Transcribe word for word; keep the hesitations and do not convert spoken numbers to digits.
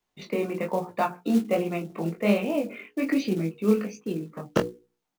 süsteemide kohta inteliment punkt ee või küsi meilt julgesti infot.